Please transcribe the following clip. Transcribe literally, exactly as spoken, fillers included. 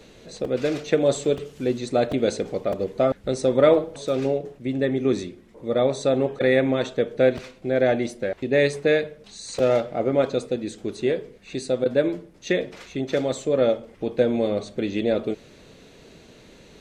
Să vedem ce măsuri legislative se pot adopta, însă vreau să nu vindem iluzii. Vreau să nu creăm așteptări nerealiste. Ideea este să avem această discuție și să vedem ce și în ce măsură putem sprijini atunci.